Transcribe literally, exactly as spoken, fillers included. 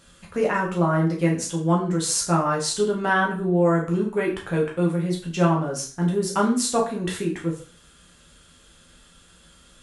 Clearly outlined against a wondrous sky stood a man who wore a blue greatcoat over his pyjamas, and whose unstockinged feet were